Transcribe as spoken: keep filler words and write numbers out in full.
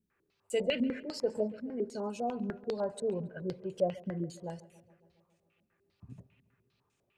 Ces deux défauts se comprennent et s'engendrent tour à tour, répliqua Stanislas.